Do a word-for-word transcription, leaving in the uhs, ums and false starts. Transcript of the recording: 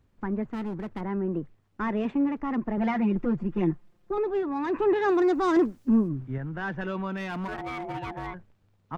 പഞ്ചസാര ഇവിടെ തരാൻ വേണ്ടി ആ റേഷൻ കടക്കാരൻ പ്രകലാദം എടുത്തു വെച്ചിരിക്കുകയാണ്. ഒന്ന് പോയി വാങ്ങിക്കൊണ്ടിരാൻ പറഞ്ഞപ്പോ അവന് എന്താ ശലോമോനെ അമ്മ